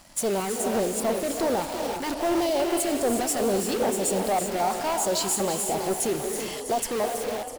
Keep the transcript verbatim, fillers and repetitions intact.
Ceilalți vânt sau furtuna, dar culmea e că se întâmplă să nu zi, să se întoarcă acasă și să mai stea puțin. L-ați cunoscut?